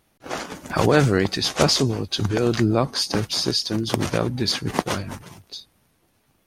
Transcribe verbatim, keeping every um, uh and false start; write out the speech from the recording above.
However, it is possible to build lockstep systems without this requirement.